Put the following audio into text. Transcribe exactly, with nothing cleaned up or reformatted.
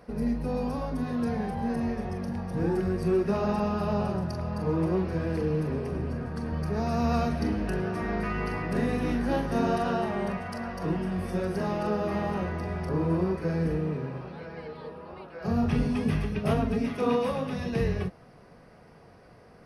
तो मिले थे फिर जुदा हो गए, क्या थी मेरी खता तुम सजा हो गए, अभी अभी तो मिले।